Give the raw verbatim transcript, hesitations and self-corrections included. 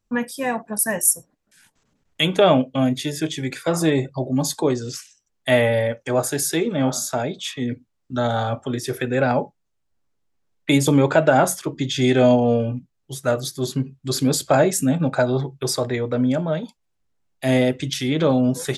Como é que é o processo? Então, antes eu tive que fazer algumas coisas. É, eu acessei, né, o site da Polícia Federal, fiz o meu cadastro, pediram os dados dos, dos meus pais, né? No caso, eu só dei o da minha mãe. É, pediram cer-